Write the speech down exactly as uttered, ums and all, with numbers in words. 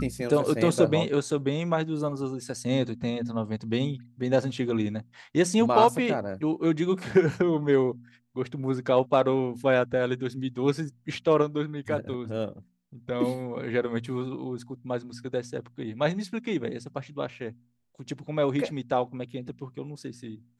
Sim, sim, então, sessenta, então eu, sou bem, eu sou bem mais dos anos sessenta, oitenta, noventa, bem, bem das antigas ali, né? E assim, o Massa, pop, eu, eu digo que o meu gosto musical parou, foi até ali dois mil e doze, estourando dois mil e quatorze. Então, eu, geralmente eu, eu escuto mais música dessa época aí. Mas me explica aí, velho, essa parte do axé. Tipo, como é o ritmo e tal, como é que entra, porque eu não sei se...